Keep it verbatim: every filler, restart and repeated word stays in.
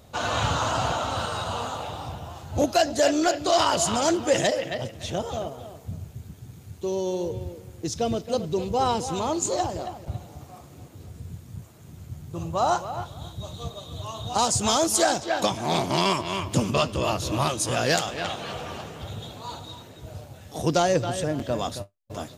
वो का जन्नत तो आसमान पे है। अच्छा, तो इसका मतलब दुम्बा आसमान से आया, दुम्बा आसमान से आया। कहाँ? हाँ, दुम्बा तो आसमान से आया। खुदाए हुसैन का वास्ता है।